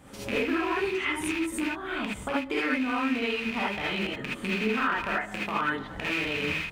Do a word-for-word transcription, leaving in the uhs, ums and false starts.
Everybody has his life. Like, there are no main Tasmanians. You'd be hard pressed to find a main